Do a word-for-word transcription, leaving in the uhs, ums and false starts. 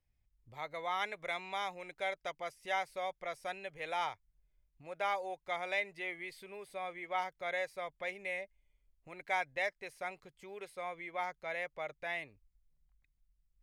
भगवान ब्रह्मा हुनकर तपस्यासँ प्रसन्न भेलाह, मुदा ओ कहलनि जे विष्णुसँ विवाह करयसँ पहिने हुनका दैत्य शंखचूड़सँ विवाह करय पड़तनि।